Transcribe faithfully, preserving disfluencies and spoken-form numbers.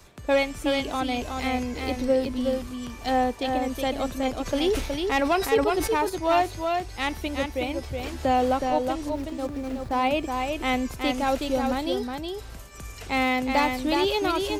currency, currency on it, on and, and it will it be, will be uh, taken uh, inside automatically. automatically. And once and you put the password, password and fingerprint, and fingerprint the lock the opens, lock opens open inside, inside and take and out take your, out money. your money. And, and that's really that's an really awesome